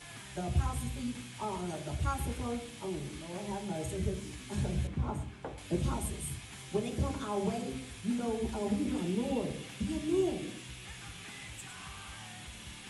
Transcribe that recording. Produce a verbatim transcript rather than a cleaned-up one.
The apostasy, uh, the apocryphal, oh Lord have mercy, the apostles, when they come our way, you know, uh, we are Lord, be a man.